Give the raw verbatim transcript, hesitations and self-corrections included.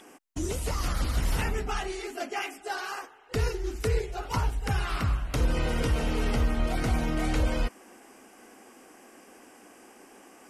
Everybody is a gangster. Till you see the monster.